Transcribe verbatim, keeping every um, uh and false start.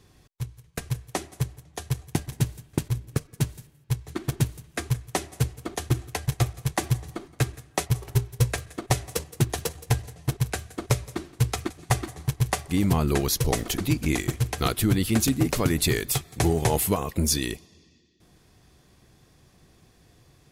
gemalos punkt de. Natürlich in C D-Qualität. Worauf warten Sie?